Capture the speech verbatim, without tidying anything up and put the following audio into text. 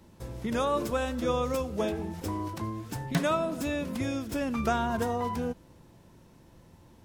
He knows when you're away. He knows if you've been bad or good.